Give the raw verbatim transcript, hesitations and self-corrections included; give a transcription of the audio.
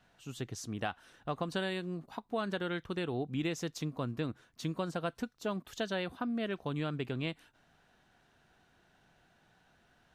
수색했습니다. 검찰은 확보한 자료를 토대로 미래에셋 증권 등 증권사가 특정 투자자의 환매를 권유한 배경에